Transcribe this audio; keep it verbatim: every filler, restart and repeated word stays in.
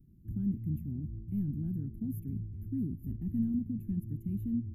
Climate control and leather upholstery prove that economical transportation